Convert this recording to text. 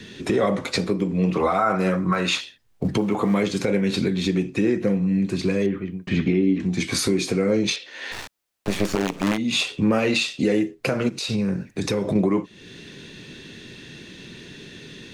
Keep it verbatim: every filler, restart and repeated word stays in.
Tem, óbvio que tinha todo mundo lá, né? Mas o público é majoritariamente L G B T, então muitas lésbicas, muitos gays, muitas pessoas trans, muitas pessoas bis, mas... E aí também tinha, eu tava com um grupo